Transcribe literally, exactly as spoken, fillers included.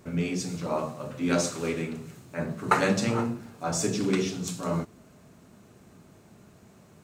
an amazing job of de-escalating and preventing uh, situations from